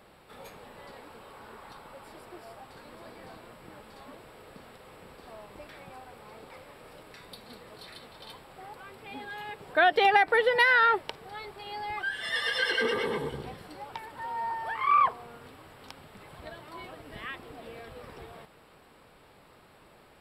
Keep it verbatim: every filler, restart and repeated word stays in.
Go, Taylor, prison now. Come on, Taylor.